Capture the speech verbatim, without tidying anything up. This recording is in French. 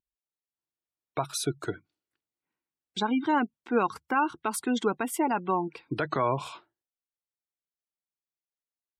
Parce que. J'arriverai un peu en retard parce que je dois passer à la banque. D'accord.